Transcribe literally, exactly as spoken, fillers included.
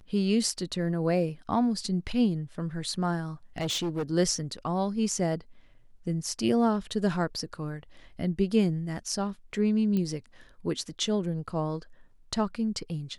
He used to turn away, almost in pain, from her smile, as she would listen to all he said, then steal off to the harpsichord and begin that soft dreamy music which the children called talking to angels.